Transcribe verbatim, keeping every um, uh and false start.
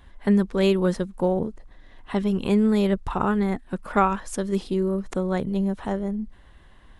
and the blade was of gold, having inlaid upon it a cross of the hue of the lightning of heaven.